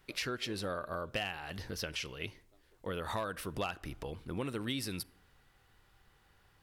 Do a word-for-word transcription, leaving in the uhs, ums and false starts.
churches are, are bad, essentially, or they're hard for black people. And one of the reasons